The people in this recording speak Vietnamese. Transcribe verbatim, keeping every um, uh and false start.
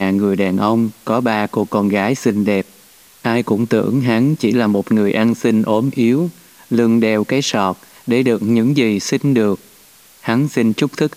người đàn ông có ba cô con gái xinh đẹp. Ai cũng tưởng hắn chỉ là một người ăn xin ốm yếu, lưng đeo cái sọt để được những gì xin được. Hắn xin chút thức